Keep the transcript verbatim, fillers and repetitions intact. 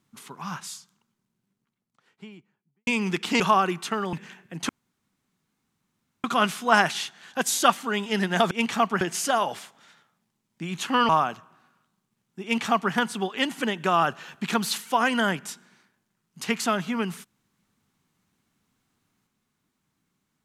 for us. He, being the King of God, eternal, and took, took on flesh. That's suffering in and of incomprehensible itself. The eternal God, the incomprehensible, infinite God, becomes finite and takes on human